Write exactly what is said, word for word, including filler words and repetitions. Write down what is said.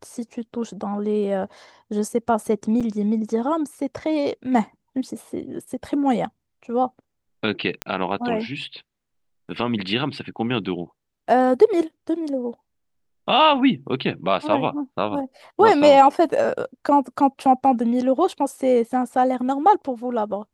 si tu touches dans les, euh, je sais pas, sept mille dix mille dirhams, c'est très, mais, c'est c'est- c'est très moyen, tu vois. Ok, alors attends Ouais. juste. vingt mille dirhams, ça fait combien d'euros? Euh, deux mille, deux mille euros. Ah oui, ok, bah ça Ouais, va, ouais, ça va. ouais. Non, Ouais, ça va. mais en fait, euh, quand, quand tu entends deux mille euros, je pense que c'est c'est un salaire normal pour vous là-bas.